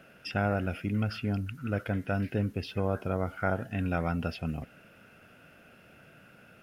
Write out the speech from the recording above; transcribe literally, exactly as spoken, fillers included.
Finalizada la filmación, la cantante empezó a trabajar en la banda sonora.